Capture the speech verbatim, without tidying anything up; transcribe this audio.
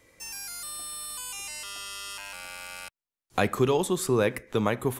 I could also select the microphone